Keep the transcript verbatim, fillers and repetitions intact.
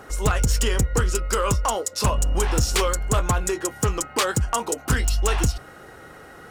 Light skin brings the girls on. Talk with the slur like my nigga from the Burg. I'm gon' preach like it's